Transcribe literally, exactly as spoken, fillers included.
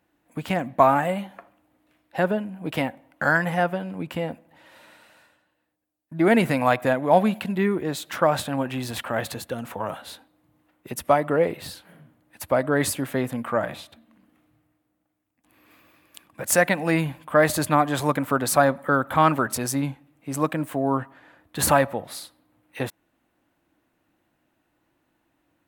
We can't buy heaven. We can't earn heaven. We can't do anything like that. All we can do is trust in what Jesus Christ has done for us. It's by grace. It's by grace through faith in Christ. But secondly, Christ is not just looking for disciples or converts, is he? He's looking for disciples.